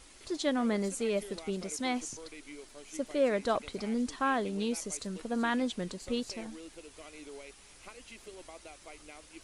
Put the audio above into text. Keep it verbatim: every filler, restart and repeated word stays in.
After General Menezes had been dismissed, Sophia adopted an entirely new system for the management of Peter.